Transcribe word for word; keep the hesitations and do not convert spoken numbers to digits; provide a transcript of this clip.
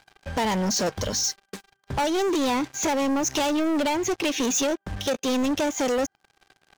para nosotros. Hoy en día sabemos que hay un gran sacrificio que tienen que hacer los